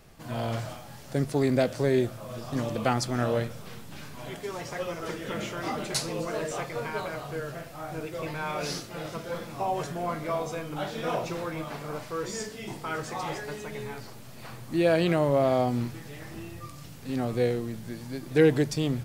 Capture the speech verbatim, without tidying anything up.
Uh, thankfully, in that play, you know, the bounce went our way. Do you feel like Sacramento put pressure on you, particularly in the second half after you know, they came out and, and the ball was more on y'all's end the majority of the first five or six minutes of that second half? Yeah, you know, um, you know, they they're a good team.